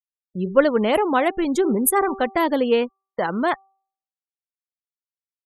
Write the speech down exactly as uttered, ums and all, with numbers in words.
இவ்வளவு நேரம் மழை பெஞ்சும் மின்சாரம் கட் ஆகலையே, செம்ம.